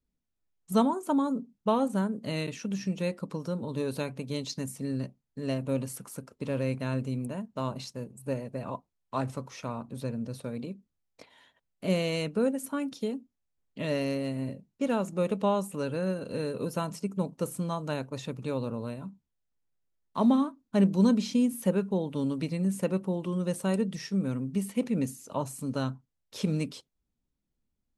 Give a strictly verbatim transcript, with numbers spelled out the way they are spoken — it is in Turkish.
Zaman zaman bazen e, şu düşünceye kapıldığım oluyor, özellikle genç nesille böyle sık sık bir araya geldiğimde, daha işte Z ve A- alfa kuşağı üzerinde söyleyeyim. E, böyle sanki e, biraz böyle bazıları e, özentilik noktasından da yaklaşabiliyorlar olaya. Ama hani buna bir şeyin sebep olduğunu, birinin sebep olduğunu vesaire düşünmüyorum. Biz hepimiz aslında kimlik